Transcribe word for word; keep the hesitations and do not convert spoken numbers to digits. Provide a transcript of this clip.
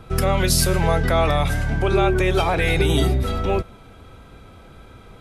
कां विच सुरमा काला बुल्लां ते लारे नी।